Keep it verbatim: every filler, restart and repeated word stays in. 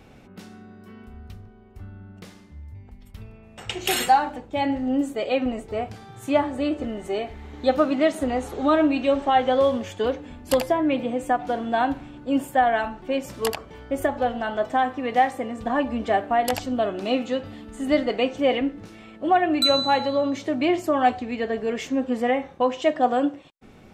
Bu şekilde artık kendiniz de evinizde siyah zeytininizi yapabilirsiniz. Umarım videom faydalı olmuştur. Sosyal medya hesaplarımdan, Instagram, Facebook hesaplarından da takip ederseniz daha güncel paylaşımlarım mevcut. Sizleri de beklerim. Umarım videom faydalı olmuştur. Bir sonraki videoda görüşmek üzere. Hoşça kalın.